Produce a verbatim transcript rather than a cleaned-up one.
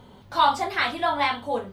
ของฉันหายที่โรงแรมคุณ